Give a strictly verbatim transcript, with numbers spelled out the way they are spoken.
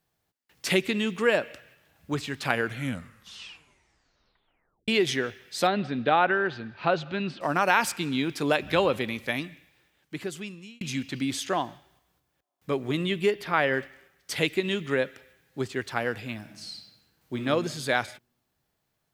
Take a new grip with your tired hands. He, as your sons and daughters and husbands, are not asking you to let go of anything because we need you to be strong. But when you get tired, take a new grip with your tired hands. We know this is asked